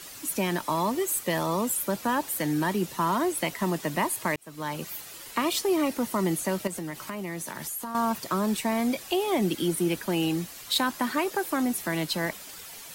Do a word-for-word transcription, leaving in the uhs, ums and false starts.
Understand all the spills, slip-ups, and muddy paws that come with the best parts of life. Ashley high-performance sofas and recliners are soft, on-trend, and easy to clean. Shop the high-performance furniture